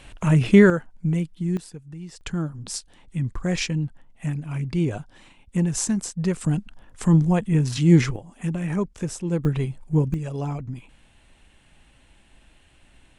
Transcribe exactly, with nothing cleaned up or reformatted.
I here make use of these terms, impression and idea, in a sense different from what is usual, and I hope this liberty will be allowed me.